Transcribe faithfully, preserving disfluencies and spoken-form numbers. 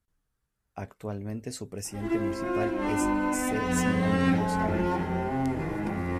Actualmente su presidente municipal es C. Simón Ríos Abril.